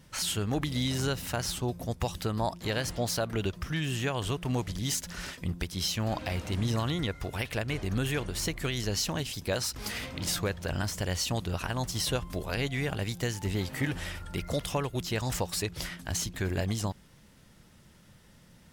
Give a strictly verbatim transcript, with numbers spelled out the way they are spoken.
se mobilise face au comportement irresponsable de plusieurs automobilistes. Une pétition a été mise en ligne pour réclamer des mesures de sécurisation efficaces. Ils souhaitent l'installation de ralentisseurs pour réduire la vitesse des véhicules, des contrôles routiers renforcés, ainsi que la mise en